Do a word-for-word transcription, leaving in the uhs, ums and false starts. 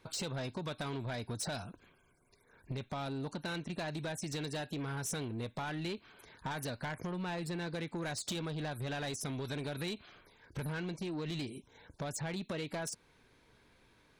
पक्ष भएको बताउनु भएको छ। नेपाल लोकतान्त्रिक आदिवासी जनजाति महासंघ नेपालले आज काठमाडौँमा आयोजना गरेको राष्ट्रिय महिला भेलालाई सम्बोधन गर्दै प्रधानमन्त्री ओलीले पछाडि परेका